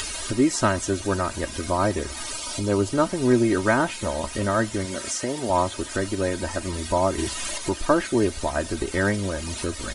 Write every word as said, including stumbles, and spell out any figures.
For these sciences were not yet divided, and there was nothing really irrational in arguing that the same laws which regulated the heavenly bodies were partially applied to the erring limbs or brain.